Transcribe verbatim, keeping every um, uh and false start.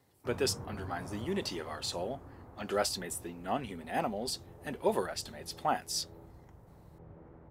But this undermines the unity of our soul, underestimates the non-human animals, and overestimates plants.